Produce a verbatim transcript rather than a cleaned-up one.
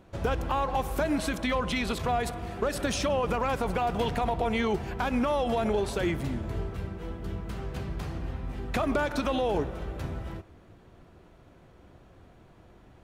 that are offensive to your Jesus Christ, rest assured the wrath of God will come upon you and no one will save you. Come back to the Lord.